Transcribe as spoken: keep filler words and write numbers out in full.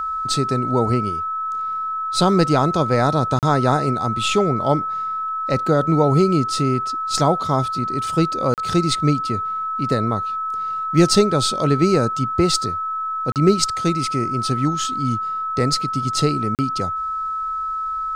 til Den Uafhængige. Sammen med de andre værter, der har jeg en ambition om at gøre Den Uafhængige til et slagkraftigt, et frit og et kritisk medie i Danmark. Vi har tænkt os at levere de bedste og de mest kritiske interviews i danske digitale medier.